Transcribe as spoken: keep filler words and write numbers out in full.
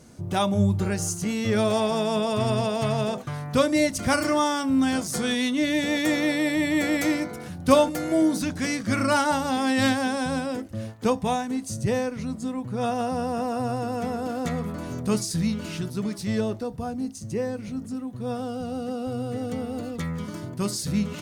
до мудрости, то медь карманная звенит, то музыка играет, то память держит за рукав, то свищет забытье, то память держит за рукав, то свищет